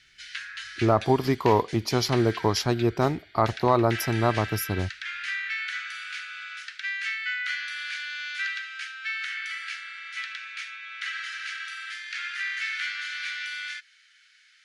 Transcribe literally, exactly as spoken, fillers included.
Lapurdiko itsasaldeko sailetan artoa lantzen da batez ere.